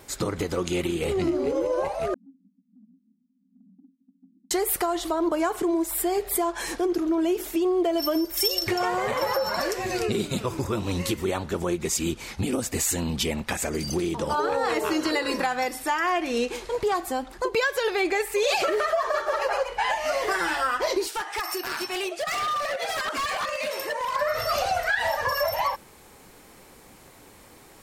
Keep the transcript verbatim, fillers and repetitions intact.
Store de drogherie. Ce că aș va îmbăia frumusețea într-un ulei fin de levănțigă. Eu mă închipuiam că voi găsi miros de sânge în casa lui Guido. Ah, sângele lui Traversari. În piață, în piață îl vei găsi. Ah, își fac cațe cu Ghibellin.